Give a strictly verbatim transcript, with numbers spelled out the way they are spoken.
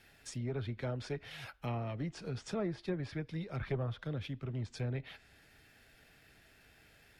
sýr, říkám si. A víc zcela jistě vysvětlí archivářka naší první scény,